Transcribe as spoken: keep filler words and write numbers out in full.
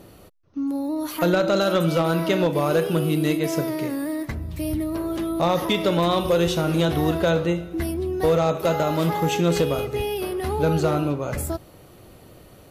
अल्लाह ताला रमज़ान के मुबारक महीने के सदके आपकी तमाम परेशानियां दूर कर दे और आपका दामन खुशियों से भर दे। रमज़ान मुबारक।